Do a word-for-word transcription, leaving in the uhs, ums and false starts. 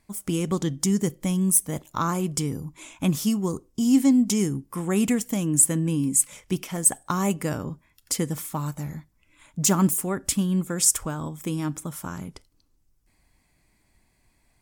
be able to do the things that I do, and he will even do greater things than these because I go to the Father. John fourteen, verse twelve, the Amplified.